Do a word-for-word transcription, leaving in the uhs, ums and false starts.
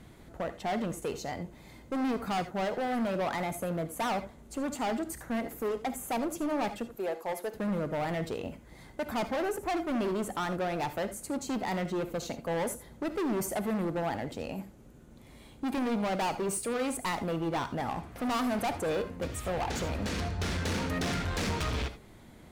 Port charging station. The new carport will enable N S A Mid-South to recharge its current fleet of seventeen electric vehicles with renewable energy. The carport is a part of the Navy's ongoing efforts to achieve energy-efficient goals with the use of renewable energy. You can read more about these stories at Navy dot mil. From All Hands Update, thanks for watching.